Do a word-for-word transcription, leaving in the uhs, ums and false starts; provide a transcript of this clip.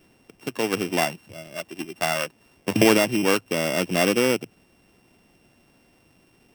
took over his life uh, after he retired. Before that, he worked uh, as an editor at the